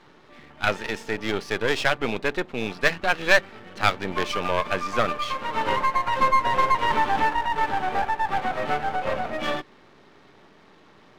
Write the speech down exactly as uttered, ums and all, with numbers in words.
از استدیو صدای شهر به مدت پانزده دقیقه تقدیم به شما عزیزان میشه.